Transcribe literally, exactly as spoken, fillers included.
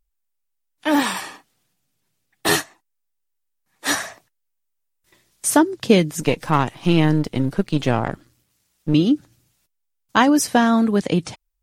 Some kids get caught hand in cookie jar. Me? I was found with a